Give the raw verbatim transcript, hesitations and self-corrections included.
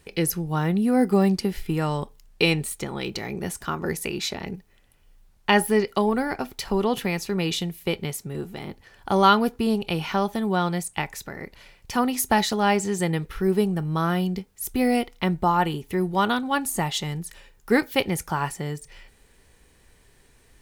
is one you are going to feel instantly during this conversation. As the owner of Total Transformation Fitness Movement, along with being a health and wellness expert, Tony specializes in improving the mind, spirit, and body through one-on-one sessions, group fitness classes,